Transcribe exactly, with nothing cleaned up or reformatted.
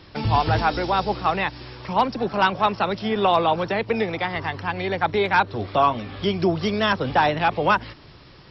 พร้อมแล้วครับเรียกว่าพวกเขาเนี่ยพร้อมจะปลุกพลังความสามัคคีหล่อหลอมหัวใจให้เป็นหนึ่งในการแข่งขันครั้งนี้เลยครับพี่ครับถูกต้องยิ่งดูยิ่งน่าสนใจนะครับผมว่า